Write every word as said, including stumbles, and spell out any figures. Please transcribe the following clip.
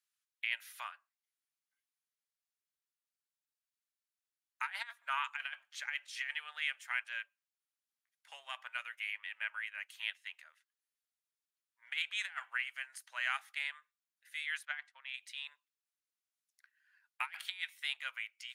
and fun. I have not, and I'm, I genuinely am trying to pull up another game in memory that I can't think of. Maybe that Ravens playoff game a few years back, twenty eighteen. I can't think of a